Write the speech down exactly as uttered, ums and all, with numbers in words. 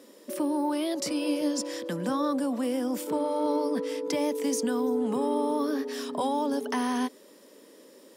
For when tears no longer will fall, death is no more. All of our